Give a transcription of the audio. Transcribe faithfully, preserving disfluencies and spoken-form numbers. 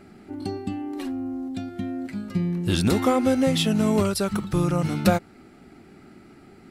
There's no combination of words I could put on the back